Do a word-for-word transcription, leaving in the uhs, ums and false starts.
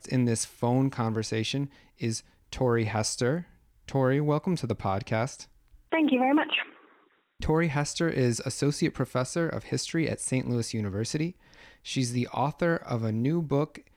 in this phone conversation is Tori Hester. Tori, welcome to the podcast. Thank you very much. Tori Hester is Associate Professor of History at Saint Louis University. She's the author of a new book